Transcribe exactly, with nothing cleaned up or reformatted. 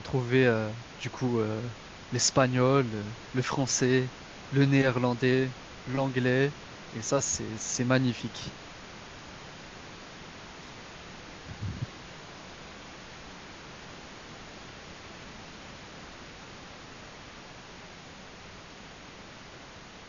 trouver euh, du coup euh, l'espagnol, euh, le français, le néerlandais, l'anglais, et ça c'est c'est magnifique.